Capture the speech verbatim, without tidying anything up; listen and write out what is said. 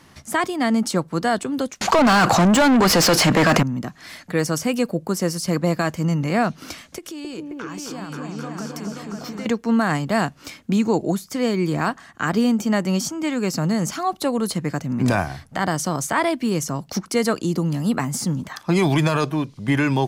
쌀이 나는 지역보다 좀 더 춥거나 건조한 곳에서 재배가 됩니다. 그래서 세계 곳곳에서 재배가 되는데요. 특히 아시아, 유럽 같은 구대륙뿐만 아니라 미국, 오스트레일리아, 아르헨티나 등의 신대륙에서는 상업적으로 재배가 됩니다. 네. 따라서 쌀에 비해서 국제적 이동량이 많습니다. 하긴 우리나라도 밀을 뭐